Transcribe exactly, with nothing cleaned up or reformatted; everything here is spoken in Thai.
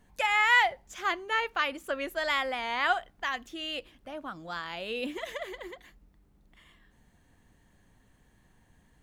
แกฉันได้ไปสวิตเซอร์แลนด์แล้วตามที่ได้หวังไว้